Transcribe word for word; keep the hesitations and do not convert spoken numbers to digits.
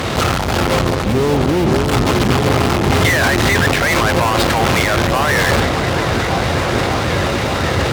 Yeah, I see the train my boss told me I fired.